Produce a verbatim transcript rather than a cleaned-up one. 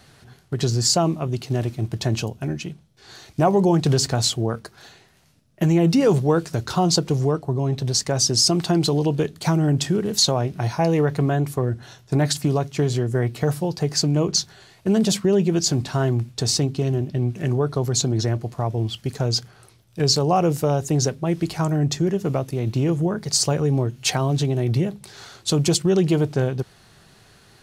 which is the sum of the kinetic and potential energy. Now we're going to discuss work. And the idea of work, the concept of work we're going to discuss is sometimes a little bit counterintuitive, so I, I highly recommend for the next few lectures you're very careful, take some notes, and then just really give it some time to sink in and, and, and work over some example problems, because there's a lot of uh, things that might be counterintuitive about the idea of work. It's slightly more challenging an idea, so just really give it the, the